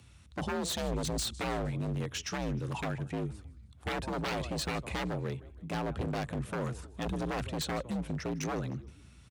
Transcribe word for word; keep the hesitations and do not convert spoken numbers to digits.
The whole scene was inspiring in the extreme to the heart of youth. For to the right he saw cavalry galloping back and forth, and to the left he saw infantry drilling.